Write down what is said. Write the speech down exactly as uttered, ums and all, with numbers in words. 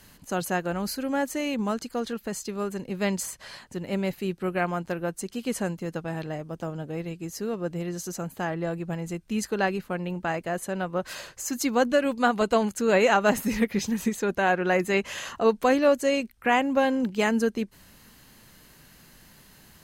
चर्चा गरौँ। सुरुमा चाहिँ मल्टिकल्चरल फेस्टिभल्स एन्ड इभेन्ट्स जुन एमएफई प्रोग्राम अन्तर्गत चाहिँ के के छन् त्यो तपाईँहरूलाई बताउन गइरहेकी छु। अब धेरै जस्तो संस्थाहरूले अघि भने चाहिँ तीजको लागि फन्डिङ पाएका छन्। अब सूचीबद्ध रूपमा बताउँछु है आवाजतिर कृष्णजी श्रोताहरूलाई चाहिँ। अब पहिलो चाहिँ क्रानबर्न ज्ञानज्योति